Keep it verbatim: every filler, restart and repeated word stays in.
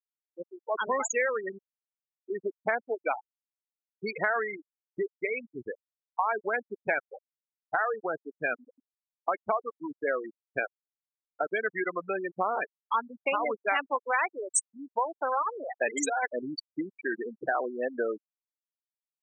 Well, Bruce Arians is a Temple guy. He, Harry did games with it. I went to Temple. Harry went to Temple. I covered Bruce Arians at Temple. I've interviewed him a million times. On the famous Temple graduates, you both are on it. And he's, and he's featured in Caliendo's